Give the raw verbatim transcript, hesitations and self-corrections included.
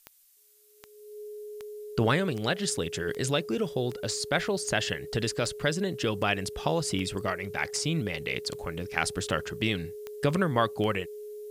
The Wyoming legislature is likely to hold a special session to discuss President Joe Biden's policies regarding vaccine mandates, according to the Casper Star Tribune. Governor Mark Gordon